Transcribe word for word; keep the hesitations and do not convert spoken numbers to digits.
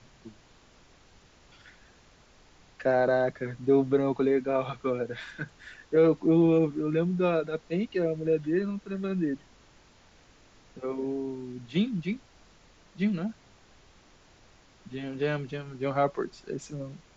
Caraca, deu branco legal agora. Eu, eu, eu lembro da, da Pen, que é a mulher dele, não tô lembrando dele. É o Jim, Jim, Jim, né? Jim, Jim, Jim, Jim Halpert, é esse nome.